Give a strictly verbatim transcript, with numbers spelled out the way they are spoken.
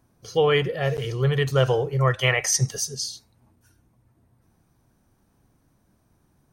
employed at a limited level in organic synthesis.